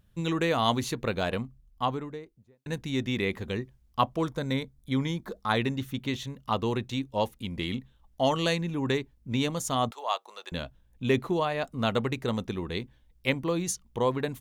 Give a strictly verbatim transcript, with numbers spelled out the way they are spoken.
നിങ്ങളുടെ ആവശ്യപ്രകാരം അവരുടെ ജനനത്തീയതി രേഖകൾ അപ്പോൾ തന്നെ യുണീക് ഐഡന്റിഫിക്കേഷൻ അതോറിറ്റി ഓഫ് ഇന്ത്യയിൽ ഓൺലൈനിലൂടെ നിയമസാധുവാക്കുന്നതിന് ലഘുവായ നടപടിക്രമത്തിലൂടെ എംപ്ലോയീസ് പ്രൊവിഡന്റ്